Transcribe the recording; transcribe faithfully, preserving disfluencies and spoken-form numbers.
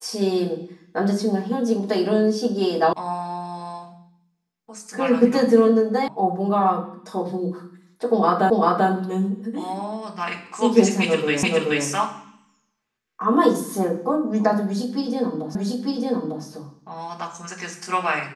남자친구랑 헤어지고부터 이런 식이 나오. 어... 그래서 그때 들었는데 어 뭔가 더 뭔가 조금 와닿 와닿는. 어, 나 그거 뮤직비디오도 있어? 뮤직비디오도 있어? 아마 있을걸? 나도 뮤직비디오는 안 봤어. 뮤직비디오는 안 봤어. 어, 나 검색해서 들어봐야겠다.